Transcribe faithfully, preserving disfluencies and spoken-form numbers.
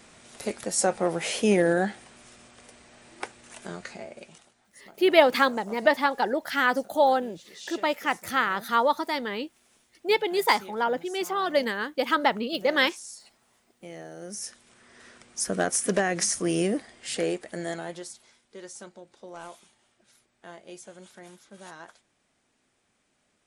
pick this up over here. Okay. ที่เบลทำแบบนี้เบลทำกับลูกค้าทุกคนคือไปขัดขาเขาว่าเข้าใจไหมเนี่ยเป็นนิสัยของเราแล้วพี่ไม่ชอบเลยนะอย่าทำแบบนี้อีกได้ไหม So that's the bag sleeve shape and then I just did a simple pull out uh, A seven frame for that